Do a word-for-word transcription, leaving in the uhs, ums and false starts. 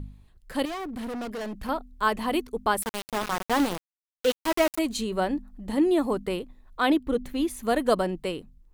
खऱ्या धर्मग्रंथ आधारित उपासनेच्या मार्गाने एखाद्याचे जीवन धन्य होते आणि पृथ्वी स्वर्ग बनते.